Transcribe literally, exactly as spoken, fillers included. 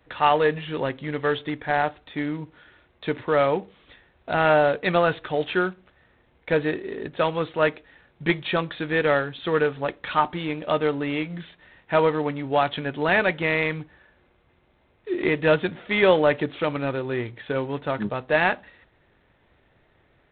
college, like university path to to pro. Uh, M L S culture, because it, it's almost like big chunks of it are sort of like copying other leagues. However, when you watch an Atlanta game, it doesn't feel like it's from another league. So we'll talk about that.